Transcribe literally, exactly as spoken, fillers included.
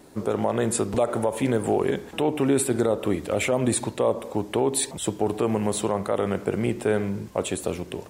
în permanență dacă va fi nevoie. Totul este gratuit. Așa am discutat cu toți, suportăm în măsura în care ne permitem acest ajutor.